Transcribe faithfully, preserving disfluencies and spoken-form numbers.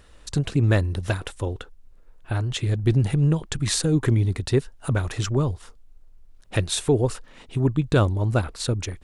instantly mend that fault, and she had bidden him not to be so communicative about his wealth. Henceforth he would be dumb on that subject.